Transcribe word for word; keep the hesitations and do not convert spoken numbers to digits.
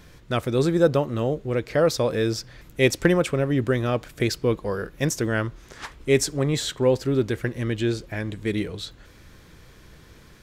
Now, for those of you that don't know what a carousel is, it's pretty much whenever you bring up Facebook or Instagram, it's when you scroll through the different images and videos.